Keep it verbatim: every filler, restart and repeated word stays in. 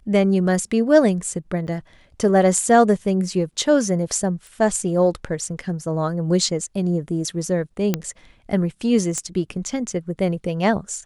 "Then you must be willing," said Brenda, "to let us sell the things you have chosen if some fussy old person comes along and wishes any of these reserved things and refuses to be contented with anything else."